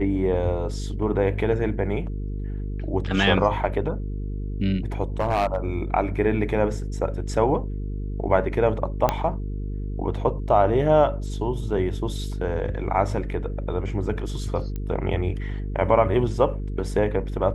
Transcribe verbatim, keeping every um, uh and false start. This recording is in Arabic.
الصدور ده كده زي البانيه، تمام. وتشرحها كده، امم. بتحطها على ال... على الجريل كده بس تتس- تتسوى، وبعد كده بتقطعها وبتحط عليها صوص زي صوص آه، العسل كده. انا مش متذكر صوص خط يعني عبارة عن ايه بالظبط، بس هي كانت بتبقى